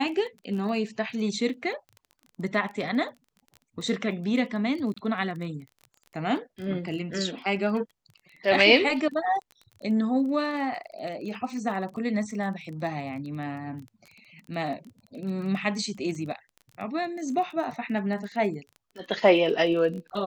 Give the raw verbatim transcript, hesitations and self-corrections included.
حاجة ان هو يفتح لي شركة بتاعتي انا، وشركة كبيرة كمان وتكون عالمية. تمام، ما امم اتكلمتش في امم حاجة اهو. اخر تمام. حاجة بقى ان هو آه، يحافظ على كل الناس اللي انا بحبها، يعني ما ما ما حدش يتأذي بقى. هو مصباح بقى، فاحنا بنتخيل. نتخيل، ايوه. اه